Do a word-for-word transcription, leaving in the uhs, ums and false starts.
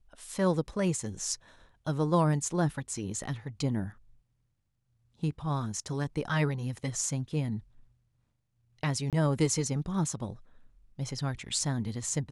fill the places of the Lawrence Leffertses at her dinner. He paused to let the irony of this sink in. As you know, this is impossible. Missus Archer sounded as sympathetic.